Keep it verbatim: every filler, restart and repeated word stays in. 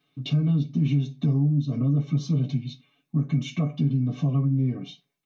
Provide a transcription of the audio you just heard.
Antennas, dishes, domes and other facilities were constructed in the following years.